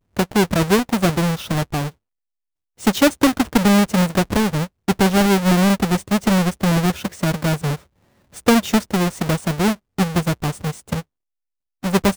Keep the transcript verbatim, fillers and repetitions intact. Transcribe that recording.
какую проделку задумал Шалопай. Сейчас только в кабинете мозгоправа и, пожалуй, в моменты действительно восстановившихся оргазмов, Стэн чувствовал себя собой и в безопасности.